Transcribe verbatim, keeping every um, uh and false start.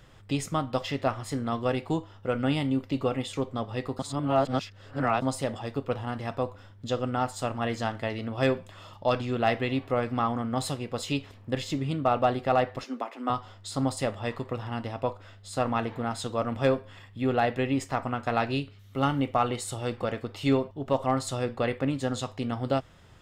त्यसमा दक्षता हासिल नगरेको र नयाँ नियुक्ति गर्ने स्रोत नभएको समस्या भएको प्रधानाध्यापक जगन्नाथ शर्माले जानकारी दिनुभयो। अडियो लाइब्रेरी प्रयोगमा आउन नसकेपछि दृष्टिविहीन बालबालिकालाई पठन पाठनमा समस्या भएको प्रधानाध्यापक शर्माले गुनासो गर्नुभयो। यो लाइब्रेरी स्थापनाका लागि प्लान नेपालले सहयोग गरेको थियो। उपकरण सहयोग गरे पनि जनशक्ति नहुँदा